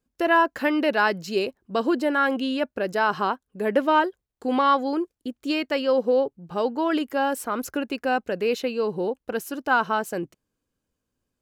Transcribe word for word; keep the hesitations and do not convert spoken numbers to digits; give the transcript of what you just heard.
उत्तराखण्ड् राज्ये बहुजनाङ्गीयप्रजाः गढवाल् कुमावून् इत्येतयोः भौगोळिक सांस्कृतिक प्रदेशयोः प्रसृताः सन्ति।